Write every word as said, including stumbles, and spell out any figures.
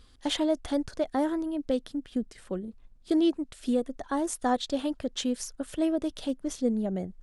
I shall attend to the ironing and baking beautifully. You needn't fear that I'll starch the handkerchiefs or flavor the cake with lineament.